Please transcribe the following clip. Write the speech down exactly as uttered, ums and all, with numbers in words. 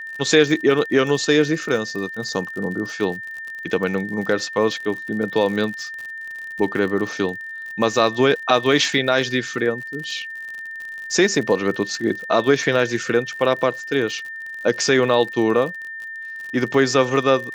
não sei as, eu, eu não sei as diferenças, atenção, porque eu não vi o filme. E também não, não quero spoilers, que eu eventualmente vou querer ver o filme. Mas há dois, há dois finais diferentes. Sim, sim, podes ver tudo seguido. Há dois finais diferentes para a parte três. A que saiu na altura e depois a verdade,